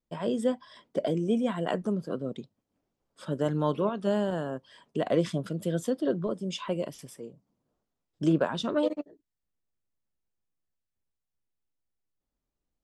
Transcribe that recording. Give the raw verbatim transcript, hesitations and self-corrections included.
عايزة تقلّلي على قد ما تقدري، فده الموضوع ده لأ رخم، فأنتِ غسالة الأطباق دي مش حاجة أساسية، ليه بقى؟ عشان ما هي